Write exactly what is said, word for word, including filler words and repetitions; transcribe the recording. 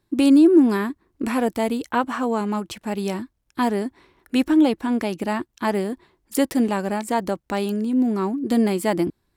बेनि मुङा भारतारि आबहावा मावथिफारिया आरो बिफां लाइफां गायग्रा आरो जोथोन लाग्रा जादव पायेंनि मुङाव दोननाय जादों।